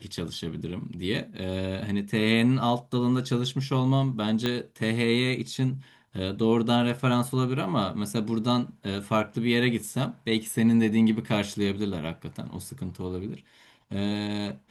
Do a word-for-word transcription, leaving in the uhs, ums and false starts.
çalışabilirim diye. Ee, hani T H Y'nin alt dalında çalışmış olmam bence T H Y için e, doğrudan referans olabilir ama mesela buradan e, farklı bir yere gitsem belki senin dediğin gibi karşılayabilirler hakikaten. O sıkıntı olabilir. Ee,